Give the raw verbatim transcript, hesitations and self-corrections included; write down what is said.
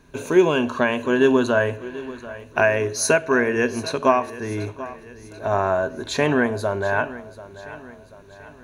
The Freeland crank, what I did was I I separated it and took off the uh, the chain rings on that.